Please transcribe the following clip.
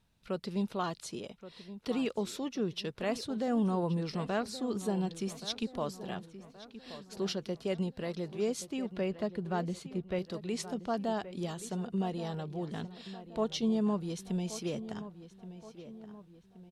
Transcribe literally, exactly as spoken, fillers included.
protiv inflacije, tri osuđujuće presude u Novom Južnom Velsu za nacistički pozdrav. Slušate tjedni pregled vijesti u petak dvadeset petog listopada. Ja sam Marijana Buljan. Počinjemo vijestima iz svijeta.